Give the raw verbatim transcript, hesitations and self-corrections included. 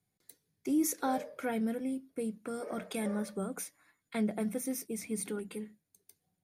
These are primarily paper or canvas works, and the emphasis is historical.